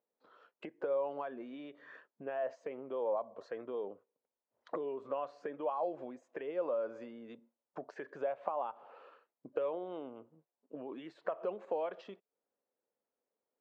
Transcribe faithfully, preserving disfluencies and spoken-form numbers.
que estão ali, né, sendo, sendo, os nossos, sendo alvo, estrelas e o que você quiser falar. Então, isso está tão forte